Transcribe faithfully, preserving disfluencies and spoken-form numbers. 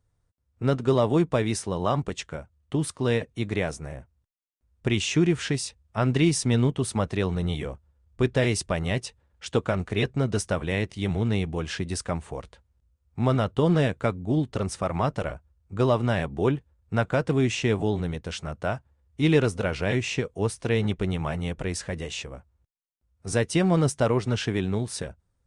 Над головой повисла лампочка, тусклая и грязная. Прищурившись, Андрей с минуту смотрел на нее, пытаясь понять, что конкретно доставляет ему наибольший дискомфорт. Монотонная, как гул трансформатора, головная боль, накатывающая волнами тошнота или раздражающее острое непонимание происходящего. Затем он осторожно шевельнулся,